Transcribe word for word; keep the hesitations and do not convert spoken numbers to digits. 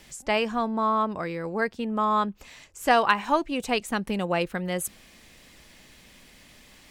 stay-home mom or you're a working mom. So I hope you take something away from this.